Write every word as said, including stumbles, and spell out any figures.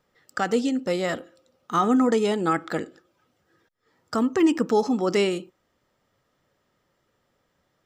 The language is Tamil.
கதையின் பெயர் அவனுடைய நாட்கள். கம்பெனிக்கு போகும்போதே